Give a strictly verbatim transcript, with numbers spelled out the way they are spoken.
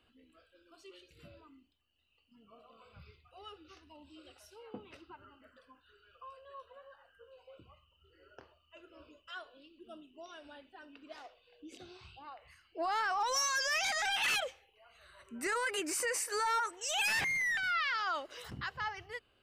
Because if she's the one. Oh my god. Oh, I'm gonna be like so many. Oh no, we're gonna be out. You're gonna be going by the time you get out. Wow. Wow. Oh, look at that! Doing it just so slow. Yeah! I probably did.